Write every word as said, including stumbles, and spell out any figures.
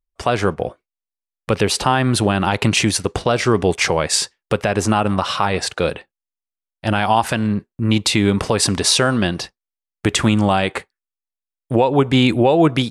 pleasurable. But there's times when I can choose the pleasurable choice, but that is not in the highest good. And I often need to employ some discernment between like, what would be what would be